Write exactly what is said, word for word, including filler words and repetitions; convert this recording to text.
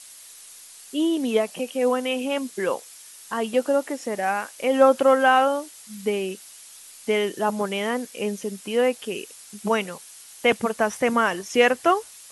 Y mira que qué buen ejemplo. Ahí yo creo que será el otro lado de, de la moneda en, en sentido de que, bueno, te portaste mal, ¿cierto?